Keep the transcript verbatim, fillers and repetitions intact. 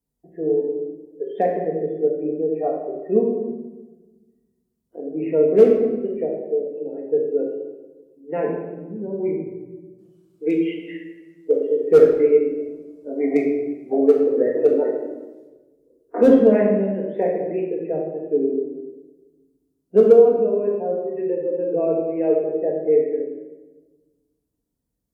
to the second epistle of Peter, chapter two, and we shall break into chapter tonight at verse nineteen. You know, we've reached verse thirteen, and we've been moving from there tonight. Verse nine of second Peter, chapter two. The Lord knoweth how to deliver the godly out of temptation,